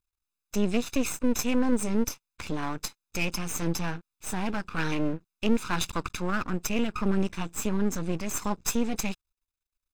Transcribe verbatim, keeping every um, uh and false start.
Die wichtigsten Themen sind Cloud, Data Center, Cybercrime, Infrastruktur und Telekommunikation sowie disruptive Technologien.